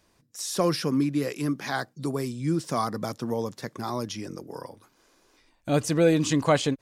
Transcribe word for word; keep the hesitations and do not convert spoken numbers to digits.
social media impact the way you thought about the role of technology in the world? Well, it's a really interesting question.